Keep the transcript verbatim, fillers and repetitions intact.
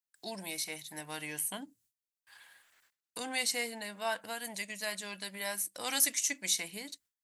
Urmiye şehrine varıyorsun. Urmiye şehrine va- varınca güzelce orada biraz, orası küçük bir şehir.